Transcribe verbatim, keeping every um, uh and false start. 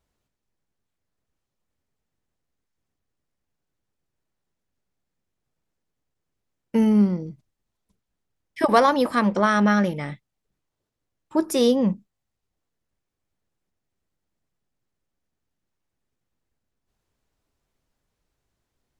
อืมถือว่าเรามีความกล้ามากเลยนะพูดจริง